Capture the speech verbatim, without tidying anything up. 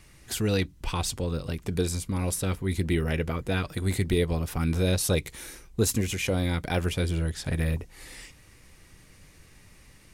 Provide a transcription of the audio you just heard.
it's really possible that like the business model stuff, we could be right about that. Like we could be able to fund this. Like listeners are showing up, advertisers are excited.